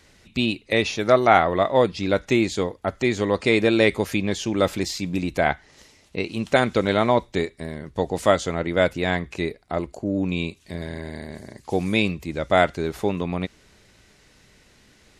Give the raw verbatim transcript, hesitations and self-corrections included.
P esce dall'aula, oggi l'atteso atteso l'ok dell'Ecofin sulla flessibilità. E intanto nella notte, eh, poco fa, sono arrivati anche alcuni eh, commenti da parte del Fondo Monetario